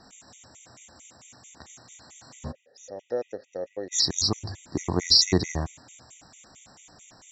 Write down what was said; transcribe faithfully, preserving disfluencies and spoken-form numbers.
солдаты второй сезон первая серия